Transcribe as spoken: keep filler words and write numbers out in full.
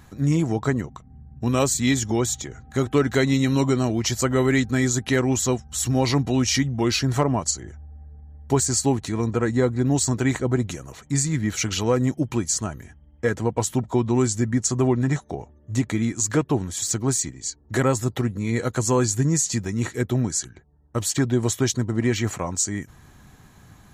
Не его конек. У нас есть гости. Как только они немного научатся говорить на языке русов, сможем получить больше информации». После слов Тиллендера я оглянулся на троих аборигенов, изъявивших желание уплыть с нами. Этого поступка удалось добиться довольно легко. Дикари с готовностью согласились. Гораздо труднее оказалось донести до них эту мысль. Обследуя восточное побережье Франции,